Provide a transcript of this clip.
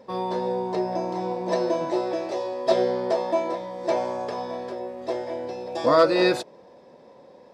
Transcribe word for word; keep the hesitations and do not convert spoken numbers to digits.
What if